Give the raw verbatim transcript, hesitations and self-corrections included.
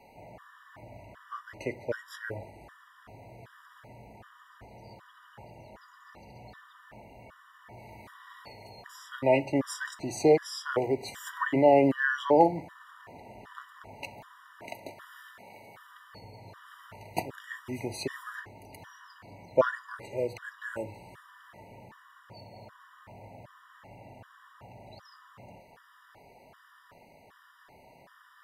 kick plate. nineteen sixty-six, so it's forty-nine years old. You can see it has been done.